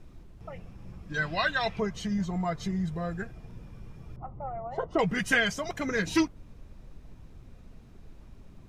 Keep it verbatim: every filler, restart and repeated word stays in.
Yeah, why y'all put cheese on my cheeseburger? I'm sorry, what? Shut your bitch ass. Someone come in there and shoot.